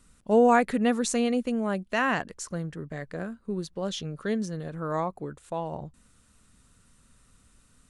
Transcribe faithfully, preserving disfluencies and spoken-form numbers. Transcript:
"Oh, I could never say anything like that," exclaimed Rebecca, who was blushing crimson at her awkward fall.